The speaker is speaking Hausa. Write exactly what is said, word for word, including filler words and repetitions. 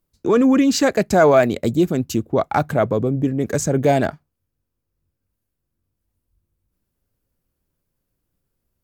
wani wurin shaƙatawa ne a gefen teku a Accra, babban birnin ƙasar Ghana.